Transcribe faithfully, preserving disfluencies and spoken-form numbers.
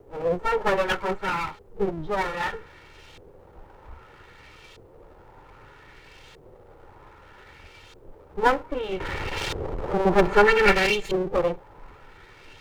Comunque qual è una cosa peggiore? Molti sono persone che magari si interessano